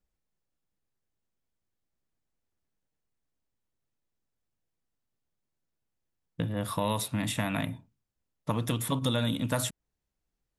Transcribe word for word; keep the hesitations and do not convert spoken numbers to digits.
آه، خلاص ماشي عينيا. طب انت بتفضل يعني انت عايز